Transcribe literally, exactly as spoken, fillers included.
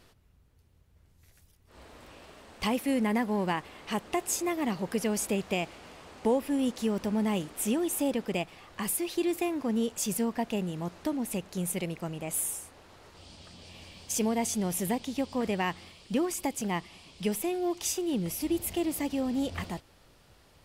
台風ななごうは発達しながら北上していて、暴風域を伴い強い勢力で明日昼前後に静岡県に最も接近する見込みです。下田市の須崎漁港では漁師たちが漁船を岸に結びつける作業に当たって